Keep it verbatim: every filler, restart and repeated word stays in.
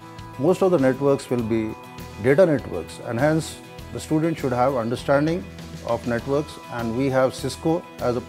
Most of the networks will be data networks, and hence the student should have understanding of networks, and we have Cisco as a